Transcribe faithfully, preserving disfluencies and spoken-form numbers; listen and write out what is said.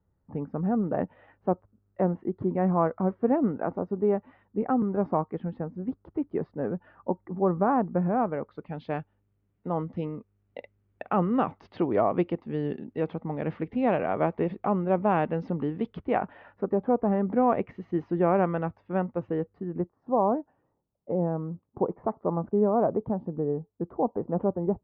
någonting som händer. Så att ens ikigai har, har förändrats. Alltså det, det är andra saker som känns viktigt just nu. Och vår värld behöver också kanske någonting annat, tror jag. Vilket vi, jag tror att många reflekterar över. Att det är andra värden som blir viktiga. Så att jag tror att det här är en bra exercis att göra. Men att förvänta sig ett tydligt svar eh, på exakt vad man ska göra. Det kanske blir utopiskt. Men jag tror att en jätte